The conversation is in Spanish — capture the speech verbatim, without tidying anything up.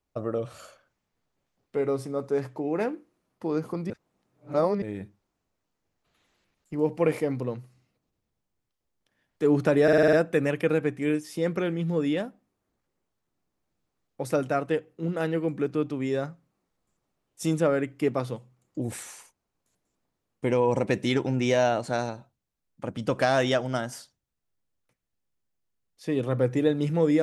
Ah, bro. Pero si no te descubren, puedes continuar la uni. Sí. Y vos, por ejemplo, ¿te gustaría tener que repetir siempre el mismo día o saltarte un año completo de tu vida sin saber qué pasó? Uf. Pero repetir un día, o sea, repito cada día una vez. Sí, repetir el mismo día